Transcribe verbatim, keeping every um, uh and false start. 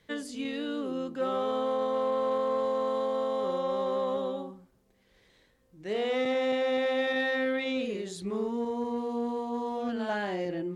as you go. There is moonlight and